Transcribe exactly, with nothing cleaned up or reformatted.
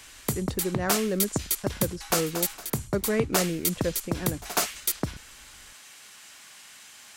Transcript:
into the narrow limits at her disposal a great many interesting anecdotes.